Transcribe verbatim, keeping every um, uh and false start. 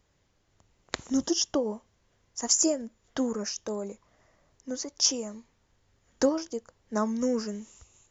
ну ты что совсем дура что ли ну зачем дождик нам нужен